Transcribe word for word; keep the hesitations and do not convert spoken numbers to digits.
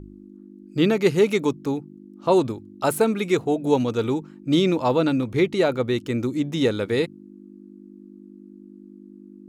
ನಿನಗೆ ಹೇಗೆ ಗೊತ್ತು? ಹೌದು, ಅಸೆಂಬ್ಲಿಗೆ ಹೋಗುವ ಮೊದಲು ನೀನು ಅವನನ್ನು ಭೇಟಿಯಾಗಬೇಕೆಂದು ಇದ್ದಿಯಲ್ಲವೇ?